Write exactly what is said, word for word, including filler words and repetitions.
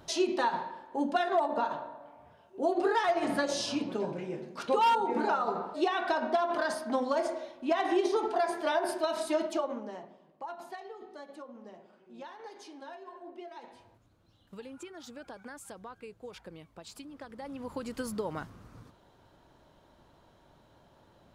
Защита у порога. Убрали защиту. Кто, Кто убрал? Я, когда проснулась, я вижу пространство все темное. Абсолютно темное. Я начинаю убирать. Валентина живет одна с собакой и кошками. Почти никогда не выходит из дома.